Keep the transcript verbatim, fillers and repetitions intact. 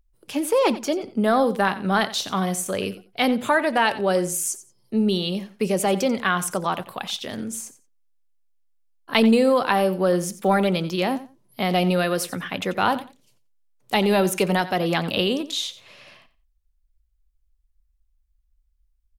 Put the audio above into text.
can say I didn't know that much, honestly. And part of that was me, because I didn't ask a lot of questions. I knew I was born in India, and I knew I was from Hyderabad. I knew I was given up at a young age.